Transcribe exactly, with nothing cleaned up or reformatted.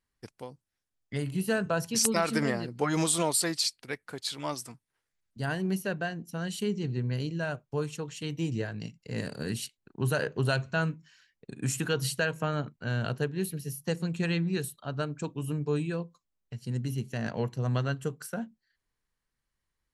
futbol. E, güzel basketbol için İsterdim ben de yani. Boyum uzun olsa hiç direkt kaçırmazdım. yani mesela ben sana şey diyebilirim ya illa boy çok şey değil yani. E, ş- uza- uzaktan üçlük atışlar falan e, atabiliyorsun. Mesela Stephen Curry biliyorsun adam çok uzun boyu yok. E, şimdi bir seksen yani ortalamadan çok kısa.